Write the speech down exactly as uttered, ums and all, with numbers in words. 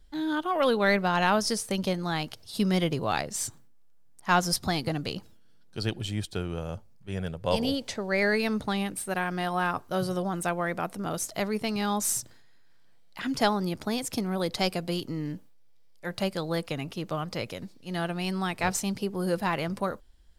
Uh, I don't really worry about it. I was just thinking, like, humidity-wise. How's this plant going to be? Because it was used to uh, being in a bubble. Any terrarium plants that I mail out, those are the ones I worry about the most. Everything else, I'm telling you, plants can really take a beating or take a licking and keep on ticking. You know what I mean? Like, I've seen people who have had import